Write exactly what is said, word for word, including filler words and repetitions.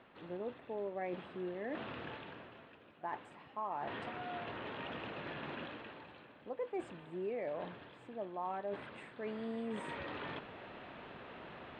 little pull right here. That's hot. Look at this view. See a lot of trees.